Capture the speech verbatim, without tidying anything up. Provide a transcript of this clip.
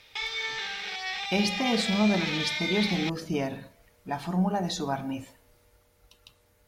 Este es uno de los misterios de Luthier: la fórmula de su barniz.